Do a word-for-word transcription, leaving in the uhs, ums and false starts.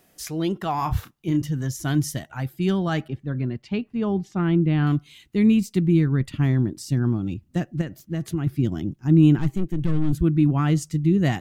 slink off into the sunset. I feel like if they're going to take the old sign down, there needs to be a retirement ceremony. That that's that's my feeling. I mean, I think the Dolans would be wise to do that.